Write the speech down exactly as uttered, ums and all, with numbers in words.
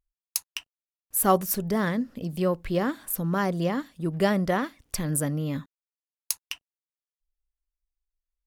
South Sudan, Ethiopia, Somalia, Uganda, Tanzania.